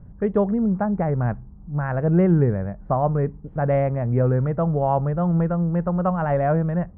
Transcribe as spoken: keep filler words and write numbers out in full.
เฮ้ยโจ๊กนี่มึงตั้งใจมามาแล้วก็เล่นเลยแหละเนี่ยซ้อมเลยแสดงอย่างเดียวเลยไม่ต้องวอร์มไม่ต้องไม่ต้องไม่ต้องไม่ต้องอะไรแล้วใช่ไหมเนี่ย